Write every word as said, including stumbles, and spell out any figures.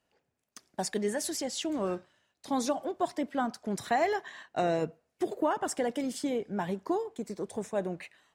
parce que des associations euh, transgenres ont porté plainte contre elle. Euh, pourquoi ? Parce qu'elle a qualifié Mariko, qui était autrefois donc